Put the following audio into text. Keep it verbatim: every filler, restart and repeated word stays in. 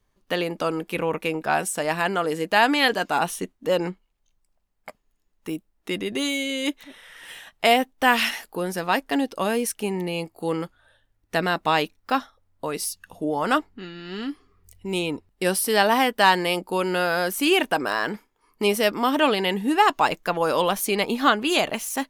juttelin ton kirurgin kanssa ja hän oli sitä mieltä taas sitten, että kun se vaikka nyt oiskin niin kun tämä paikka olisi huono, mm. niin jos sitä lähdetään niin kun siirtämään, niin se mahdollinen hyvä paikka voi olla siinä ihan vieressä.